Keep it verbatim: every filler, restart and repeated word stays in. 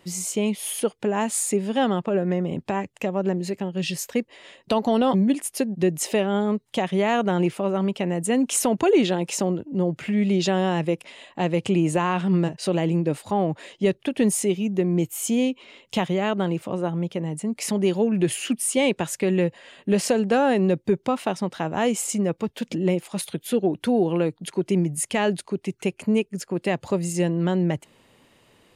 musiciens sur place, c'est vraiment pas le même impact qu'avoir de la musique enregistrée. Donc, on a une multitude de différentes carrières dans les Forces armées canadiennes qui sont pas les gens qui sont non plus les gens avec, avec les armes sur la ligne de front. Il y a toute une série de métiers, carrières dans les Forces armées canadiennes qui sont des rôles de soutien parce que le, le soldat ne peut pas faire son travail s'il n'a pas toute l'infrastructure autour, là, du côté médical, du côté technique, du côté approvisionnement de matériel.